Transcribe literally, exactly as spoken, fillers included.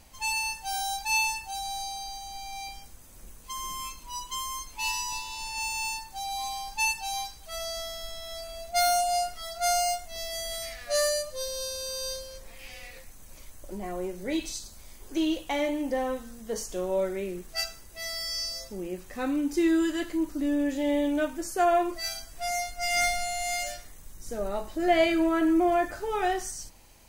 Now we've reached the end of the story. We've come to the conclusion of the song. So I'll play one more chorus.